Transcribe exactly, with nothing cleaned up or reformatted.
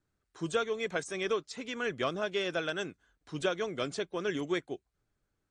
부작용이 발생해도 책임을 면하게 해달라는 부작용 면책권을 요구했고